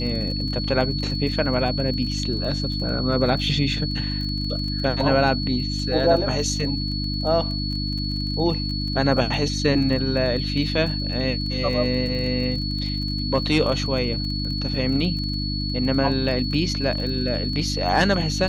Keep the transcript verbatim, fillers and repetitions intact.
إيه، انت بتلعب انت فيفا، انا بلعب انا بيس. للاسف انا ما بلعبش فيفا، فانا اه بلعب بيس. انا وغالبا بحس ان اه قول. انا بحس ان ال- الفيفا طبعا آه، بطيئة شوية، انت فاهمني. انما اه ال- البيس لا، ال- البيس انا بحسها